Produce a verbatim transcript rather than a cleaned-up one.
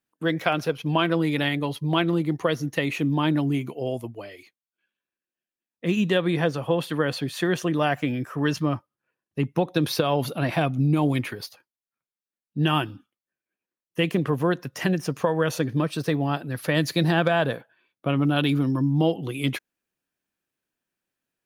ring concepts, minor league in angles, minor league in presentation, minor league all the way. A E W has a host of wrestlers seriously lacking in charisma. They book themselves, and I have no interest. None. They can pervert the tenets of pro wrestling as much as they want, and their fans can have at it, but I'm not even remotely interested.